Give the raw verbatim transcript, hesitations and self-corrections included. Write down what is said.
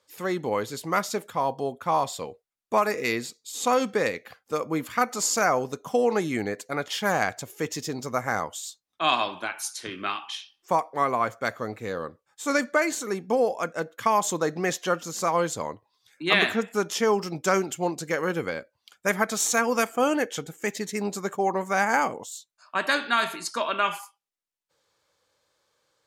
three boys this massive cardboard castle. But it is so big that we've had to sell the corner unit and a chair to fit it into the house. Oh, that's too much. Fuck my life, Becca and Kieran. So they've basically bought a, a castle they'd misjudged the size on. Yeah. And because the children don't want to get rid of it, they've had to sell their furniture to fit it into the corner of their house. I don't know if it's got enough